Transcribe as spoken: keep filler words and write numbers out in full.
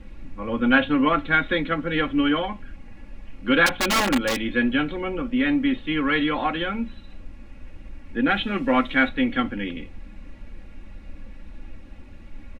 Hello, the National Broadcasting Company of New York. Good afternoon, ladies and gentlemen of the N B C radio audience. The National Broadcasting Company